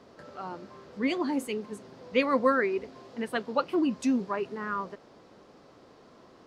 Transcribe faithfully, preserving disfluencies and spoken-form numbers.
um, realizing, because they were worried, and it's like, well, what can we do right now that